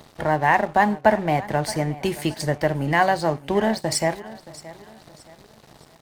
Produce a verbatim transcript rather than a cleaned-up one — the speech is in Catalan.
El radar van permetre als científics determinar les altures de certs